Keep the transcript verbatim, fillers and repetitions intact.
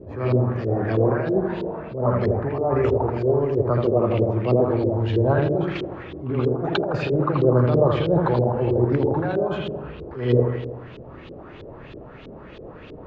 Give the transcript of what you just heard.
como laboral, bueno, vestuarios comunes, tanto para participantes como funcionarios, y lo que busca es seguir complementando acciones con objetivos claros. Eh,